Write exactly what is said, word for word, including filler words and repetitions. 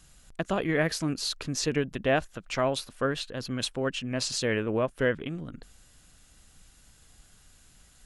I thought your Excellence considered the death of Charles the First as a misfortune necessary to the welfare of England.